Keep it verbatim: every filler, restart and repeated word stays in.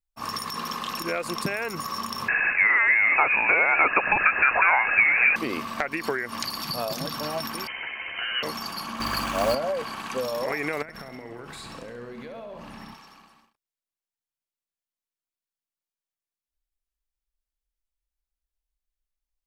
twenty ten. How deep were you? Uh, one and a half feet. Oh. All right, so. Well, you know that combo works. There we go.